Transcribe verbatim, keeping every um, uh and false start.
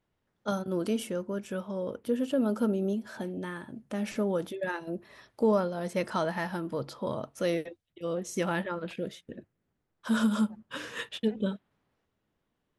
呃，努力学过之后，就是这门课明明很难，但是我居然过了，而且考的还很不错，所以就喜欢上了数学。是的。